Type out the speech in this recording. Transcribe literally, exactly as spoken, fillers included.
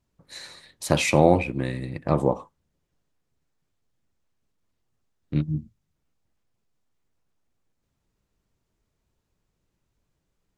Ça change, mais à voir. Mhm.